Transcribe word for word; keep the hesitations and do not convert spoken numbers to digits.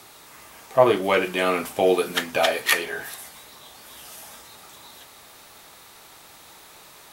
Probably wet it down and fold it and then dye it later.